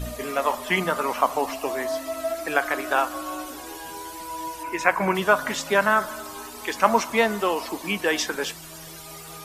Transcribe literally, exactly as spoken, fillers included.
en la doctrina de los apóstoles, en la caridad. Esa comunidad cristiana que estamos viendo su vida y se despierta